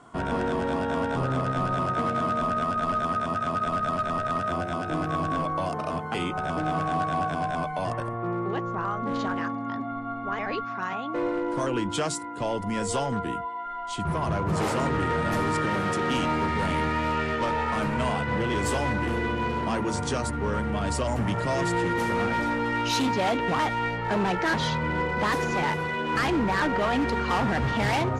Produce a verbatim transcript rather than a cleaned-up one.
What's wrong, Jonathan? Why are you crying? Carly just called me a zombie. She thought I was a zombie and I was going to eat her brain. But I'm not really a zombie. I was just wearing my zombie costume tonight. She did what? Oh my gosh. That's it. I'm now going to call her parents